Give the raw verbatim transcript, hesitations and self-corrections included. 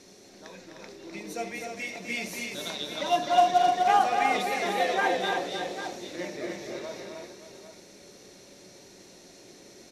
तीन सौ बीस